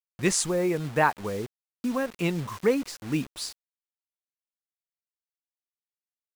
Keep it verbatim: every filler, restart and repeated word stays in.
This way and that way, he went in great leaps.